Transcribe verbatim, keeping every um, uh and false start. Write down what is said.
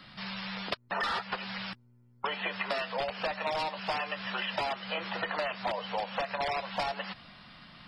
Receive command. All second alarm assignments respond into the command post. All second alarm assignments.